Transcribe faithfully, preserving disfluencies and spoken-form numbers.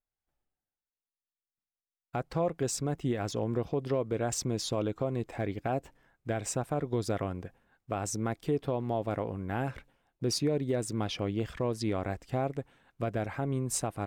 عطار قسمتی از عمر خود را به رسم سالکان طریقت در سفر گذراند و از مکه تا ماوراءالنهر بسیاری از مشایخ را زیارت کرد و در همین سفر